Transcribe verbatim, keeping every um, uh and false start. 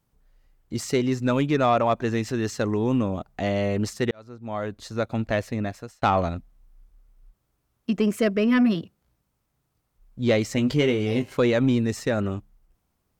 E se eles não ignoram a presença desse aluno, é, misteriosas mortes acontecem nessa sala. E tem que ser bem a Mi. E aí, sem querer, foi a Mi nesse ano.